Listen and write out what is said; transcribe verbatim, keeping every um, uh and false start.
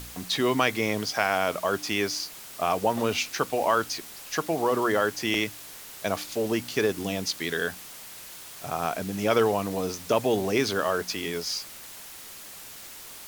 two of my games had R Ts. Uh, one was triple R T, triple rotary R T, and a fully kitted land speeder. Uh, and then the other one was double laser R Ts.